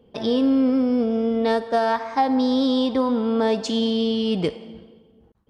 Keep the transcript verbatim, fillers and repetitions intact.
إنك حميد مجيد